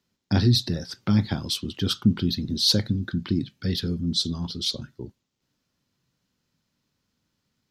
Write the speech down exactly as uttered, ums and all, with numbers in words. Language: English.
At his death, Backhaus was just completing his second complete Beethoven sonata cycle.